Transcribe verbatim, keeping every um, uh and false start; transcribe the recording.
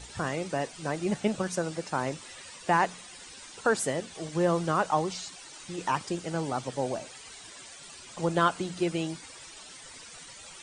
time, but ninety-nine percent of the time, that person will not always be acting in a lovable way, will not be giving